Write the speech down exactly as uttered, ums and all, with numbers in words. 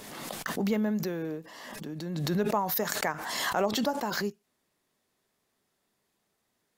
ou bien même de, de, de, de ne pas en faire cas. Alors tu dois t'arrêter